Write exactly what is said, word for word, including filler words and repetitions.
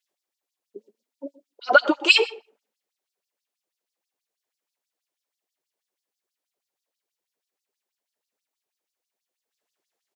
바다토끼?